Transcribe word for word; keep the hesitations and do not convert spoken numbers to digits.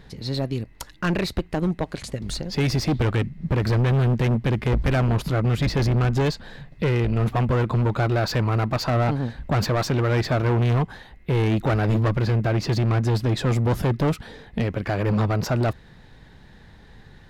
És a dir, han respectat un poc els temps. Eh? Sí, sí, sí, però que, per exemple, no entenc per què per a mostrar-nos aquestes imatges eh, no ens van poder convocar la setmana passada uh-huh. quan se va celebrar aquesta reunió eh, i quan Adif va presentar aquestes imatges d'aixòs bocetos eh, perquè haguem avançat la...